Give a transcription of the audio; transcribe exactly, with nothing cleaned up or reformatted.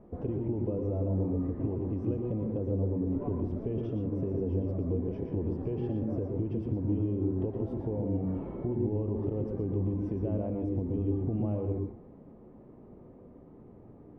Tri kluba za nogometni klub iz Lekenika, za nogometni klub iz Peščanice i za ženski odbojkaški klub iz Peščanice. Jučer smo bili u Topuskom, u Dvoru, Hrvatskoj Dubici, dan ranije smo bili u Majeru.